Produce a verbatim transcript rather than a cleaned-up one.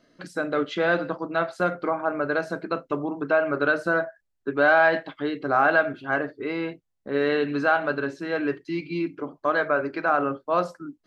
السندوتشات وتاخد نفسك تروح على المدرسة كده، الطابور بتاع المدرسة، تبقى قاعد تحية العلم مش عارف ايه، إيه، الإذاعة المدرسية اللي بتيجي، تروح طالع بعد كده على الفصل.